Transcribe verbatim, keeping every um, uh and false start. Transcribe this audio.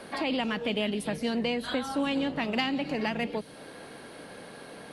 Y la materialización de este sueño tan grande que es la reposición.